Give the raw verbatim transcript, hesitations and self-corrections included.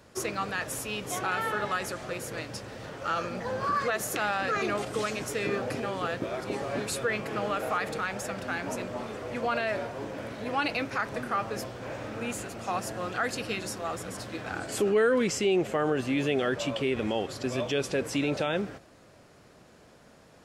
On that seeds uh, fertilizer placement, um, less uh, you know going into canola. You, you're spraying canola five times sometimes, and you want to you want to impact the crop as least as possible, and R T K just allows us to do that. So where are we seeing farmers using R T K the most? Is it just at seeding time?